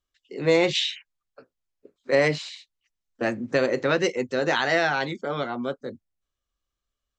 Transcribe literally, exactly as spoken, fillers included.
ماشي. ماشي. ده انت انت بادئ انت بادئ عليا عنيف قوي عامة.